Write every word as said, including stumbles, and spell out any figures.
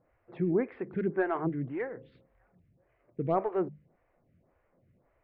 Two weeks, it could have been a hundred years. The Bible does